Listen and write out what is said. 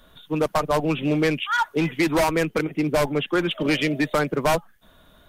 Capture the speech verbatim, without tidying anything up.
segunda parte, alguns momentos individualmente permitimos algumas coisas, corrigimos isso ao intervalo.